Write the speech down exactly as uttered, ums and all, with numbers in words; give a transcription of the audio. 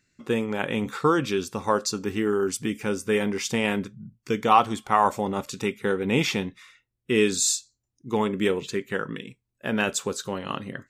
thing that encourages the hearts of the hearers because they understand the God who's powerful enough to take care of a nation is going to be able to take care of me. And that's what's going on here.